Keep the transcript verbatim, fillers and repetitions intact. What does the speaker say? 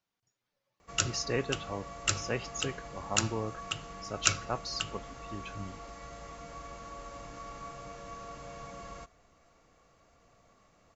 He stated how the Sechzig or Hamburg such clubs would appeal to me.